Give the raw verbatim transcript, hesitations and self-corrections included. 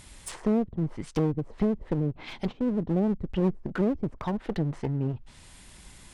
served Missus Davis faithfully, and she had learned to place the greatest confidence in me.